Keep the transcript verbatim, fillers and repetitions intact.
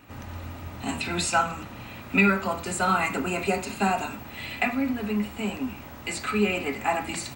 And through some miracle of design that we have yet to fathom, every living thing is created out of these